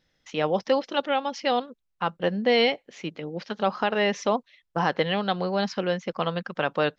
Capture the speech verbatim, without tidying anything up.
Si a vos te gusta la programación, aprende, si te gusta trabajar de eso, vas a tener una muy buena solvencia económica para poder